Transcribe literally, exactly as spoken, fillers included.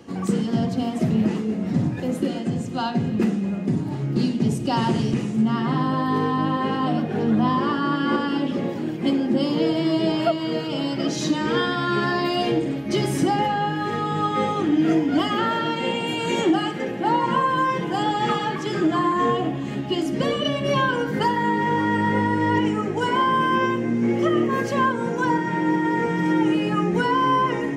Still a chance for you, cause there's a spark for you. You just gotta ignite the light and let it shine. Just hold the light like the fourth of July. Cause baby, you're a firework. Come on, show